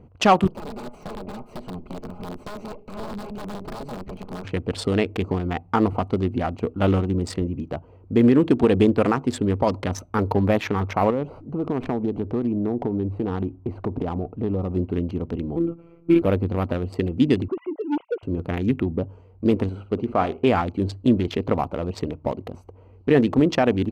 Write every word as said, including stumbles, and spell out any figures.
Ciao a tutti ragazzi, sono Pietro Francesi e oggi abbiamo il piacere di conoscere persone che come me hanno fatto del viaggio la loro dimensione di vita. Benvenuti oppure bentornati sul mio podcast Unconventional Travelers, dove conosciamo viaggiatori non convenzionali e scopriamo le loro avventure in giro per il mondo. Vi ricordo che trovate la versione video di questo sul mio canale YouTube, mentre su Spotify e iTunes invece trovate la versione podcast. Prima di cominciare vi